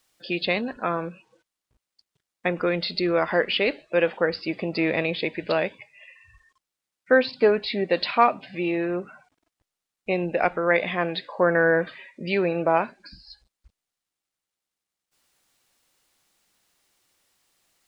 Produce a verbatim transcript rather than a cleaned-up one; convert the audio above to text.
keychain. Um, I'm going to do a heart shape, but of course you can do any shape you'd like. First, go to the top view in the upper right hand corner viewing box.